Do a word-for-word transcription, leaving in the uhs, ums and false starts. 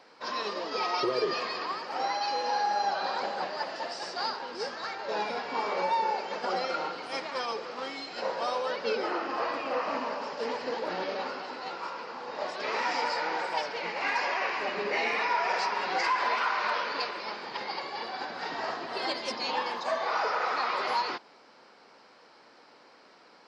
Ready. Echo three and power two. Get it standard.